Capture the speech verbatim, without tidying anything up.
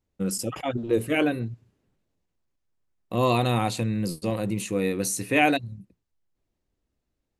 الصراحة اللي فعلا، اه انا عشان النظام قديم شوية بس فعلا.